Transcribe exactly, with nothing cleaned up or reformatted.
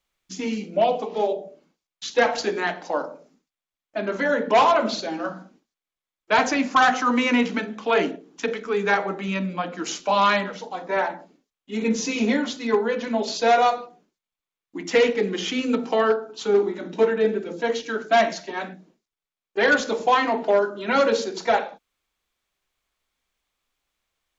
see multiple steps in that part. And the very bottom center, that's a fracture management plate. Typically that would be in like your spine or something like that. You can see here's the original setup. We take and machine the part so that we can put it into the fixture. Thanks, Ken. There's the final part. You notice it's got